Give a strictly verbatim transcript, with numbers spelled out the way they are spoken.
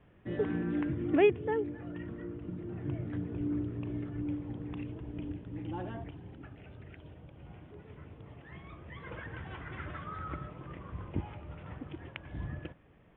Wait lang.